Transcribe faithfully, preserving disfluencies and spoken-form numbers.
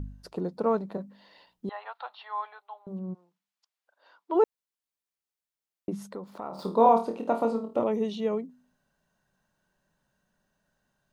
música eletrônica, e aí eu tô de olho num num isso que eu faço gosto, que tá fazendo pela região